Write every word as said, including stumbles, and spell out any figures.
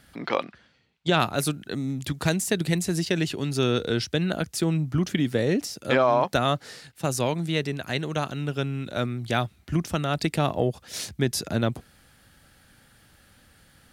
kann. Ja, also ähm, du kannst ja, du kennst ja sicherlich unsere äh, Spendenaktion Blut für die Welt. Ähm, ja. Da versorgen wir den ein oder anderen ähm, ja, Blutfanatiker auch mit einer